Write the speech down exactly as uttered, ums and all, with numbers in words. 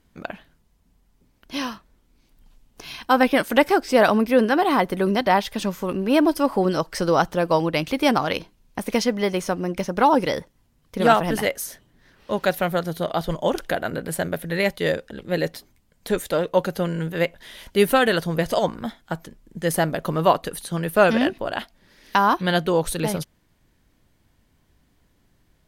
Ja. Ja, verkligen. För det kan jag också göra, om man grundar med det här lite lugnare där, så kanske hon får mer motivation också då att dra igång ordentligt i januari. Alltså det kanske blir liksom en ganska bra grej till och med för henne. Ja, precis. Och att framförallt att hon orkar den i december, för det lät ju väldigt tufft. Och att hon, det är ju fördel att hon vet om att december kommer vara tufft, så hon är förberedd mm. på det. Ja. Men att då också liksom